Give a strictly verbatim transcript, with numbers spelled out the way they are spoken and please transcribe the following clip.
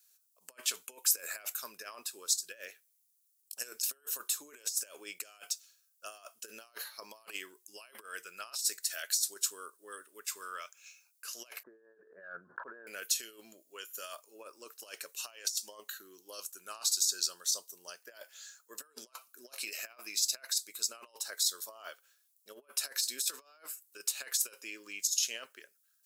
a bunch of books that have come down to us today. And it's very fortuitous that we got uh, the Nag Hammadi library, the Gnostic texts, which were, were which were uh, collected and put in a tomb with uh, what looked like a pious monk who loved the Gnosticism or something like that. We're very luck- lucky to have these texts because not all texts survive. You know, what texts do survive? The texts that the elites champion.